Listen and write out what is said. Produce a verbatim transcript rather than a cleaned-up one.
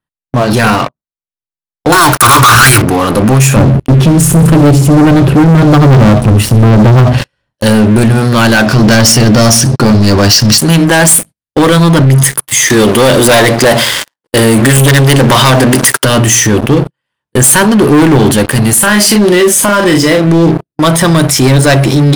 Ya o noktada daha iyi bu arada, boş ver. İkinci sınıfa geçtiğimde ben hatırlıyorum, ben daha da rahatlamıştım. Böyle daha e, bölümümle alakalı dersleri daha sık görmeye başlamıştım. Hem ders oranı da bir tık düşüyordu. Özellikle e, güz döneminde baharda bir tık daha düşüyordu. E, sende de öyle olacak. Hani sen şimdi sadece bu matematiği, özellikle İngilizce